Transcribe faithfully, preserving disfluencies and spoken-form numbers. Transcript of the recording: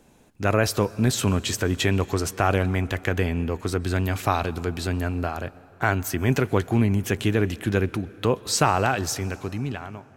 Del resto nessuno ci sta dicendo cosa sta realmente accadendo, cosa bisogna fare, dove bisogna andare. Anzi, mentre qualcuno inizia a chiedere di chiudere tutto, Sala, il sindaco di Milano,